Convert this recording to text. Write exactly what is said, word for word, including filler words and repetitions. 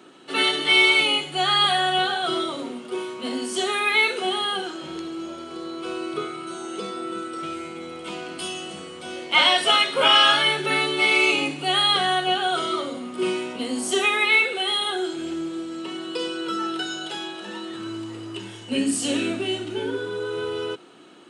beneath that old Missouri moon. As I cry beneath that old Missouri moon, Missouri moon.